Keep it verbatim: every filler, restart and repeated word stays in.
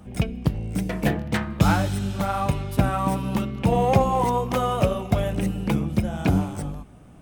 Riding round town with all the windows down.